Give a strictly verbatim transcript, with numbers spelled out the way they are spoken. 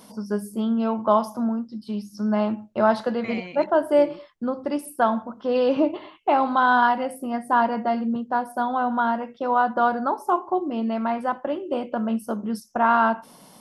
assim, eu gosto muito disso, né? Eu acho que eu deveria até É, fazer nutrição, porque é uma área, assim, essa área da alimentação é uma área que eu adoro não só comer, né? Mas aprender também sobre os pratos.